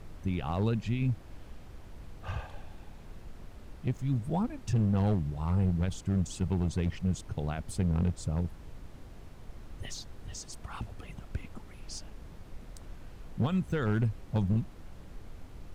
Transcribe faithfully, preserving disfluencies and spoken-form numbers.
theology. If you wanted to know why Western civilization is collapsing on itself, this this is probably the big reason. One third of